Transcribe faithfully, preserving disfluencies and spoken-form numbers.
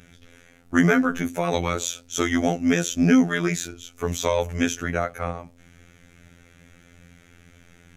Remember to follow us so you won't miss new releases from solved mystery dot com.